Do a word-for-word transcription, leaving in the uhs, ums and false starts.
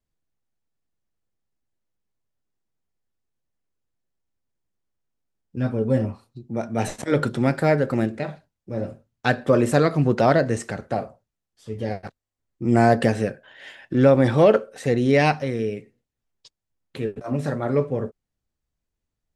No, pues bueno, ba- basado en lo que tú me acabas de comentar, bueno, actualizar la computadora descartado. Eso ya nada que hacer. Lo mejor sería eh, que vamos a armarlo por